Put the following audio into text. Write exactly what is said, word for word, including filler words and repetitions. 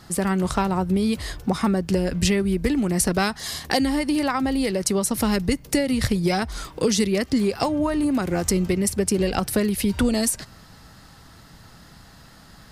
وزير النخاع العظمي محمد البجاوي بالمناسبة أن هذه العملية التي وصفها بالتاريخية أجريت لأول مرة بالنسبة للأطفال في تونس